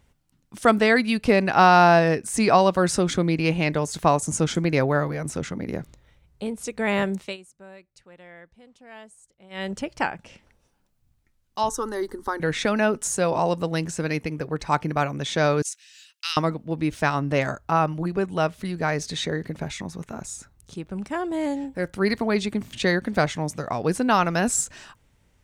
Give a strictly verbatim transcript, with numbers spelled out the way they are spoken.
From there, you can uh, see all of our social media handles to follow us on social media. Where are we on social media? Instagram, Facebook, Twitter, Pinterest, and TikTok. Also in there, you can find our show notes. So all of the links of anything that we're talking about on the shows um, will be found there. Um, we would love for you guys to share your confessionals with us. Keep them coming. There are three different ways you can share your confessionals. They're always anonymous.